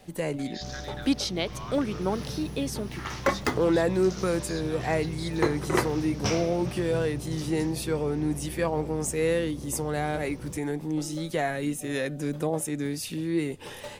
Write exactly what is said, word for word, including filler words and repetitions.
à Lille. Beachnet, on lui demande qui est son public. On a nos potes à Lille qui sont des gros rockers et qui viennent sur nos différents concerts et qui sont là à écouter notre musique, à essayer de danser dessus. Et,